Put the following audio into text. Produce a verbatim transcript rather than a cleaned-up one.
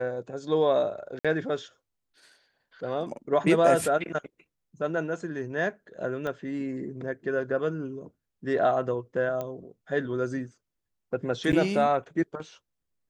تحس اللي هو غالي فشخ. تمام، رحنا بيبقى بقى في سألنا سألنا الناس اللي هناك، قالوا لنا في هناك كده جبل ليه قعدة وبتاع وحلو لذيذ، فتمشينا في بتاع كتير فشخ.